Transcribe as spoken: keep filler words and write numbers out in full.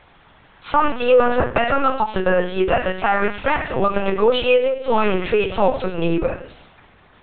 Some dealers have better the possibility that the tariff threat was a negotiated ploy in trade talks with neighbors.